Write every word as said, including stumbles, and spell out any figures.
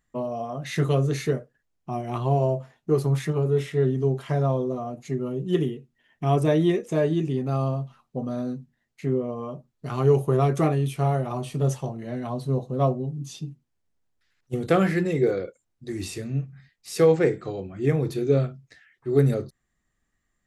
呃石河子市啊，然后又从石河子市一路开到了这个伊犁，然后在伊在伊犁呢，我们这个然后又回来转了一圈儿然后去的草原，然后最后回到乌鲁木齐。你们当时那个旅行消费高吗？因为我觉得，如果你要